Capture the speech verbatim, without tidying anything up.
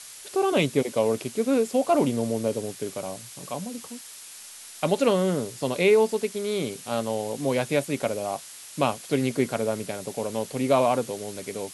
太らないっていうよりかは、俺結局総カロリーの問題と思ってるから、なんかあんまりかあ、もちろん、その栄養素的に、あの、もう痩せやすい体、まあ、太りにくい体みたいなところのトリガーはあると思うんだけど、